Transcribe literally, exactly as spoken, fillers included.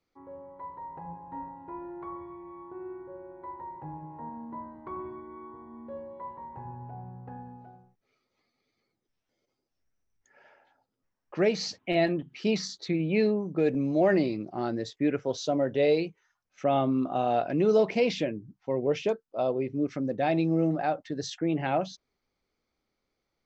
Grace and peace to you. Good morning on this beautiful summer day from uh, a new location for worship. Uh, we've moved from the dining room out to the screen house.